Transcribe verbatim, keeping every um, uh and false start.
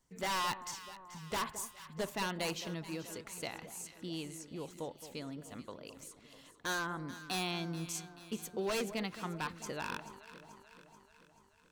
that that's the foundation of your success, is your thoughts, feelings, and beliefs. Um, and it's always going to come back to that.